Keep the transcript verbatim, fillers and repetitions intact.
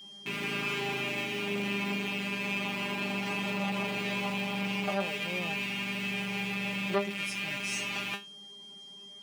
Oh man, look at this face.